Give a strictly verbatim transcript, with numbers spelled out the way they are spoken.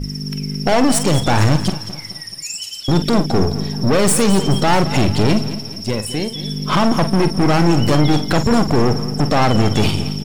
पौलुस कहता है कि भूतों को वैसे ही उतार फेंके जैसे हम अपने पुराने गंदे कपड़ों को उतार देते हैं।